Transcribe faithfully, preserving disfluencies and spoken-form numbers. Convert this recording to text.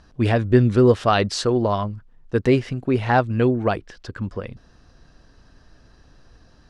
We have been vilified so long that they think we have no right to complain.